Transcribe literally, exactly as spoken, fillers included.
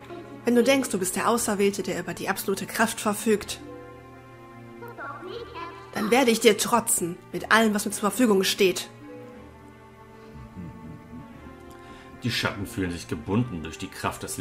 Wenn du denkst, du bist der Auserwählte, der über die absolute Kraft verfügt, dann werde ich dir trotzen mit allem, was mir zur Verfügung steht. Die Schatten fühlen sich gebunden durch die Kraft des